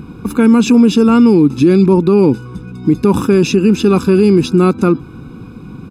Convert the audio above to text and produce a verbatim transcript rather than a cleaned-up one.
דווקא עם משהו משלנו, ג'יין בורדו, מתוך שירים של אחרים משנת